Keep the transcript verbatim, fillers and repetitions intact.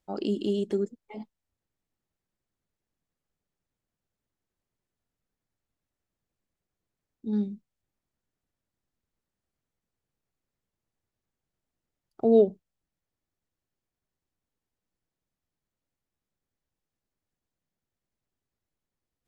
có ý ý tứ thế này. Ừ. Ồ.